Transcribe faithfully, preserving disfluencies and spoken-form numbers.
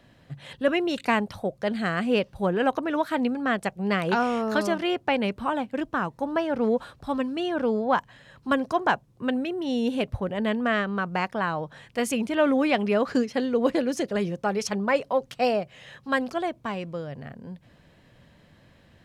แล้วไม่มีการถกกันหาเหตุผลแล้วเราก็ไม่รู้ว่าคันนี้มันมาจากไหน เอ เขาจะรีบไปไหนเพราะอะไรหรือเปล่าก็ไม่รู้พอมันไม่รู้อ่ะมันก็แบบมันไม่มีเหตุผลอันนั้นมามาแบ็กเราแต่สิ่งที่เรารู้อย่างเดียวคือฉันรู้ว่าฉันรู้สึกอะไรอยู่ตอนนี้ฉันไม่โอเคมันก็เลยไปเบอร์นั้น